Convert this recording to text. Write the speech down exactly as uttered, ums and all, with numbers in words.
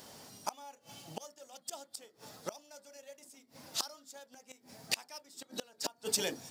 আমার বলতে লজ্জা হচ্ছে, রমনা জোনের এডিসি হারুন সাহেব নাকি ঢাকা বিশ্ববিদ্যালয়ের ছাত্র ছিলেন।